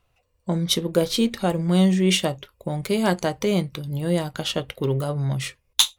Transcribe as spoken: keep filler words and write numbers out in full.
Omu kibuga kyaitu harimu enju ishatu kwonka eya taata ento niyo yakashatu kuruga bumosho.